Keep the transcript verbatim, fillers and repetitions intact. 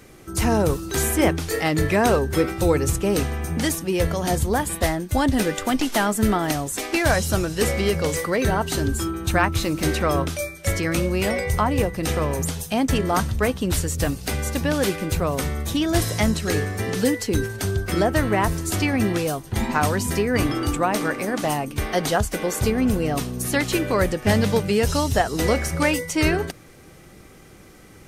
Tow, sip, and go with Ford Escape. This vehicle has less than one hundred twenty thousand miles. Here are some of this vehicle's great options: traction control, steering wheel audio controls, anti-lock braking system, stability control, keyless entry, Bluetooth, leather-wrapped steering wheel, power steering, driver airbag, adjustable steering wheel. Searching for a dependable vehicle that looks great too?